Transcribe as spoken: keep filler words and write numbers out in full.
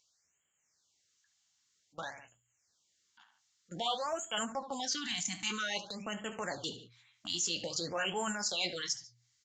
Bueno, voy a buscar un poco más sobre ese tema, a ver qué encuentro por allí. Y si consigo algunos, hay algunas.